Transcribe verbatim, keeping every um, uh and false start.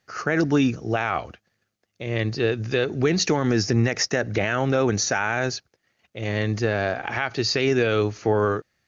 incredibly loud. And uh, the windstorm is the next step down, though, in size. And uh, I have to say, though, for